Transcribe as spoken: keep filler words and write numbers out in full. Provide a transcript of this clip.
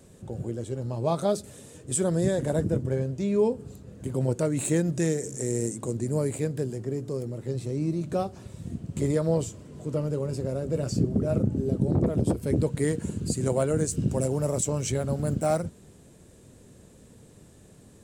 con jubilaciones más bajas. Es una medida de carácter preventivo que, como está vigente eh, y continúa vigente el decreto de emergencia hídrica, queríamos justamente con ese carácter asegurar la compra, los efectos que si los valores por alguna razón llegan a aumentar,